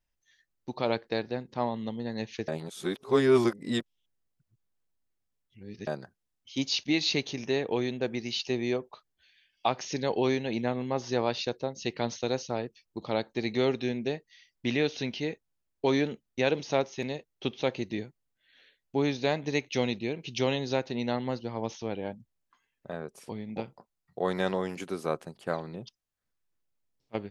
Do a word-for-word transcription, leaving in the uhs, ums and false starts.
Bu karakterden tam anlamıyla nefret ediyorum. Yani Konyaalılık iyi yani. Hiçbir şekilde oyunda bir işlevi yok. Aksine oyunu inanılmaz yavaşlatan sekanslara sahip. Bu karakteri gördüğünde biliyorsun ki oyun yarım saat seni tutsak ediyor. Bu yüzden direkt Johnny diyorum ki Johnny'nin zaten inanılmaz bir havası var yani Evet. oyunda. Oynayan oyuncu da zaten Kauni. Tabii.